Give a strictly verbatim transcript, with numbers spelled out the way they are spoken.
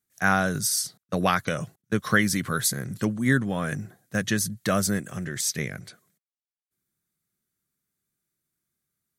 as the wacko, the crazy person, the weird one that just doesn't understand.